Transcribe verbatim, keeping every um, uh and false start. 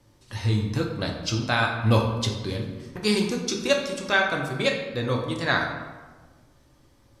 hình thức là chúng ta nộp trực tuyến. Cái hình thức trực tiếp thì chúng ta cần phải biết để nộp như thế nào.